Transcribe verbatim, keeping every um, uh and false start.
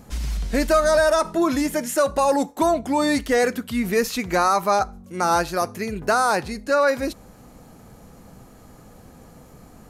Então, galera, a polícia de São Paulo conclui o inquérito que investigava Nájila Trindade. Então, a investigação...